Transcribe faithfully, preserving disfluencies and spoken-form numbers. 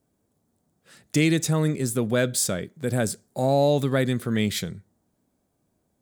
Data telling is the website that has all the right information.